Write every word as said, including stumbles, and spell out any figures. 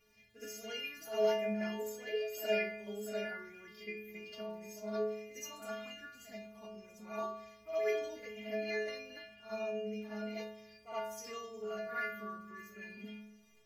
The sleeves are like a bell sleeve, so also a really cute feature on this one. This one's one hundred percent cotton as well. Probably a little bit heavier than um, the cardigan, but still uh, great for a Brisbane